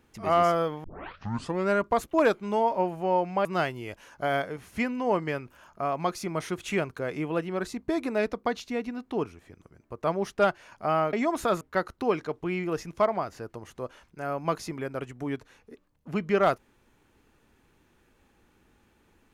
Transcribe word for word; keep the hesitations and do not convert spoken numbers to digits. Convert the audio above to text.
А, со мной, наверное, поспорят, но в моем знании э, феномен э, Максима Шевченко и Владимира Сипягина — это почти один и тот же феномен. Потому что э, как только появилась информация о том, что э, Максим Леонардович будет выбирать